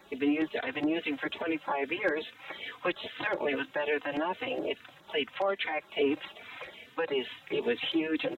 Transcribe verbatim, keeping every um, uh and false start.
I've been, used, I've been using for twenty-five years, which certainly was better than nothing. It played four-track tapes, but it was huge and